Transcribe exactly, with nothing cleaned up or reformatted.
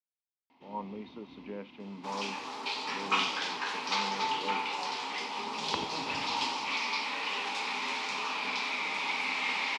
on Lisa's suggestion, no.